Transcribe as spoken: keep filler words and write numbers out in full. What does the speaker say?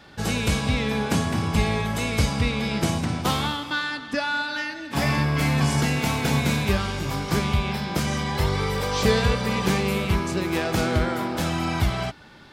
Should be